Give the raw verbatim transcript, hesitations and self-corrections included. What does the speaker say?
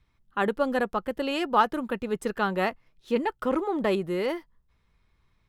அடுப்பங்கர பக்கத்திலேயே பாத்ரூம் கட்டி வச்சிருக்காங்க, என்ன கருமம்டா இது.